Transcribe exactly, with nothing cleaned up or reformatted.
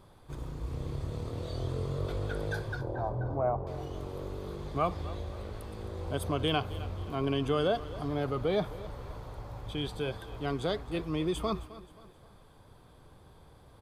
Wow. Well, that's my dinner. I'm going to enjoy that. I'm going to have a beer. Cheers to young Zach getting me this one.